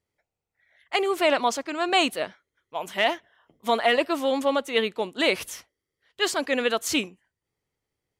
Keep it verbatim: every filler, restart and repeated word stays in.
En die hoeveelheid kunnen we meten. Want hè, van elke vorm van materie komt licht. Dus dan kunnen we dat zien.